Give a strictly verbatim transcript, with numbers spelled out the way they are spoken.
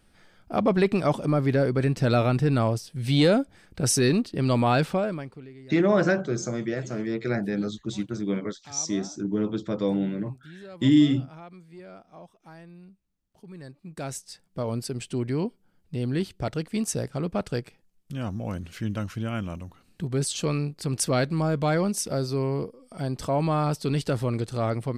aber blicken auch immer wieder über den Tellerrand hinaus. Wir, das sind im Normalfall mein Kollege Jan. Sí, no, exacto, está muy bien, está muy bien que la gente venda sus cositas, igual me parece que sí, es, es bueno pues para todo el mundo, ¿no? In dieser Woche y haben wir auch einen prominenten Gast bei uns im Studio, nämlich Patrick Wienzek. Hallo Patrick. Ja, moin, vielen Dank für die Einladung. Du bist schon zum zweiten Mal bei uns, also ein Trauma hast du nicht davon getragen vom